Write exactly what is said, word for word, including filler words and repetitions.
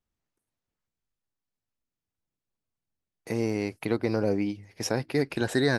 Eh, creo que no la vi. Es que sabes qué? Que las series